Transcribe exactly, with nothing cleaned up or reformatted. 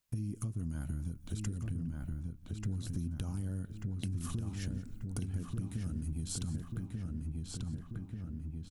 The other matter that disturbed him matter that was the dire inflation that had begun in his stomach. Begun in his stomach. Begun in his